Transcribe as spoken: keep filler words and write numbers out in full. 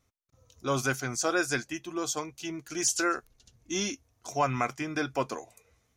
Los defensores del título son Kim Clijsters y Juan Martín del Potro.